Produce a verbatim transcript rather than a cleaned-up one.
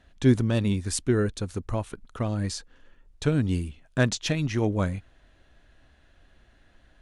To the many the Spirit of the prophet cries, "Turn ye, and change your way."